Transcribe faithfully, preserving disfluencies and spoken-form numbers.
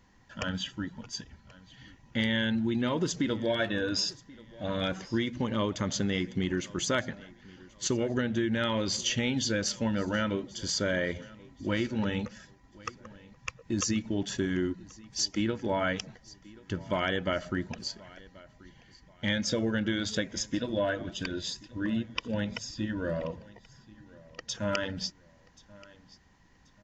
times frequency. And we know the speed of light is uh, three point zero times ten to the eighth meters per second. So what we're going to do now is change this formula around to say wavelength is equal to speed of light divided by frequency. And so what we're going to do is take the speed of light, which is three point zero times